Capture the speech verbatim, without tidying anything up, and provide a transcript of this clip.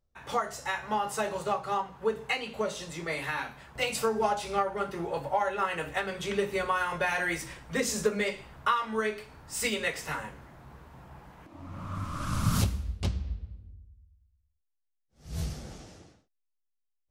parts at mod cycles dot com with any questions you may have. Thanks for watching our run through of our line of M M G lithium ion batteries. This is the Mitt. I'm Rick. See you next time.